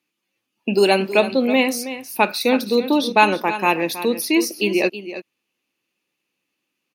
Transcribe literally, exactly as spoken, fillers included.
Durant prop d'un mes, faccions d'Hutus van atacar els Tutsis i